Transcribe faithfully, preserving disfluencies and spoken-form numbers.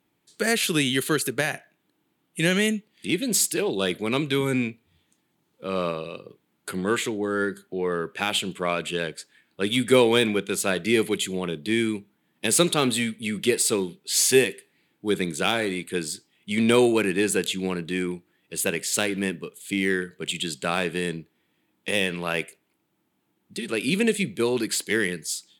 especially your first at bat. You know what I mean? Even still, like when I'm doing uh, commercial work or passion projects, like you go in with this idea of what you want to do. And sometimes you you get so sick with anxiety because you know what it is that you want to do. It's that excitement, but fear, but you just dive in. And like, dude, like even if you build experience